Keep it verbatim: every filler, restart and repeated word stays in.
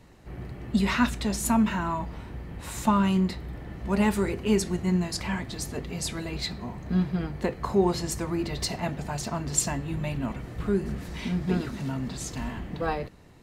you have to somehow find whatever it is within those characters that is relatable, mm-hmm. that causes the reader to empathize, to understand. You may not approve, mm-hmm. but you can understand. Right.